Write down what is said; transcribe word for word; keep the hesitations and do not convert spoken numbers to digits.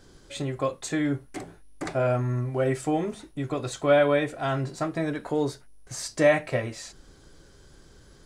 You've got two um, waveforms. You've got the square wave and something that it calls the staircase.